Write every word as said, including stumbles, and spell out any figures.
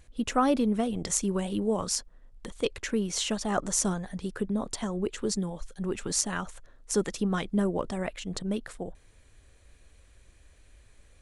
He tried in vain to see where he was. The thick trees shut out the sun, and he could not tell which was north and which was south, so that he might know what direction to make for.